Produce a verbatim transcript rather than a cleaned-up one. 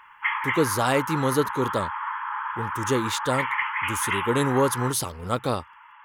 तुका जाय ती मजत करतां, पूण तुज्या इश्टांक दुसरेकडेन वच म्हूण सांगूं नाका.